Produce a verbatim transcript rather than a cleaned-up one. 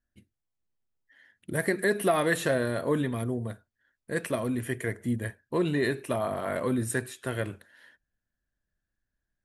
لكن اطلع يا باشا قول لي معلومة، اطلع قول لي فكرة جديدة، قول لي اطلع قول لي ازاي تشتغل.